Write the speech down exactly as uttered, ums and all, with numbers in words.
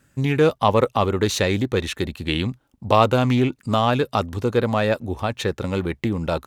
പിന്നീട് അവർ അവരുടെ ശൈലി പരിഷ്കരിക്കുകയും ബാദാമിയിൽ നാല് അത്ഭുതകരമായ ഗുഹാക്ഷേത്രങ്ങൾ വെട്ടിയുണ്ടാക്കുകയും ചെയ്തു.